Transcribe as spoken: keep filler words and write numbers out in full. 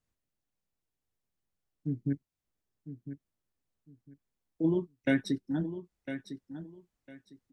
Hı hı, hı hı, hı hı. Olur gerçekten. Olur gerçekten. Olur gerçekten.